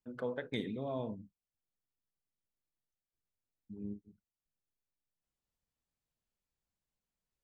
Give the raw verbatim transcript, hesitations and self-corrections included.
Câu trắc nghiệm đúng không? Ừ.